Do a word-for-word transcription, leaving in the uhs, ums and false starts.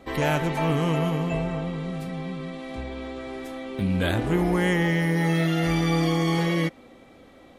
Gather in every way.